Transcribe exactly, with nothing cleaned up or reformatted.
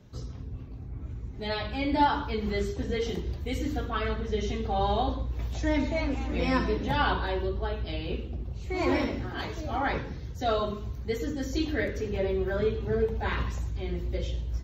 Then I end up in this position. This is the final position called shrimp. Shrimp. Yeah. Good job. I look like a shrimp. shrimp. Nice. All right. So this is the secret to getting really, really fast and efficient.